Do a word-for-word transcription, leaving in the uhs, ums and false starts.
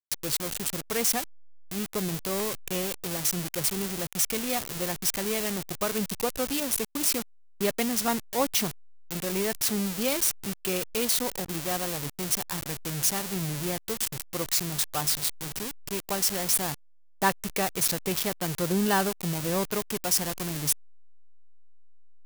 expresó su sorpresa y comentó que las indicaciones de la fiscalía de la fiscalía eran ocupar veinticuatro días de juicio y apenas van ocho. En realidad son diez y que eso obligaba a la defensa a repensar de inmediato sus próximos pasos. ¿Sí? ¿Cuál será esta táctica, estrategia tanto de un lado como de otro? ¿Qué pasará con el destino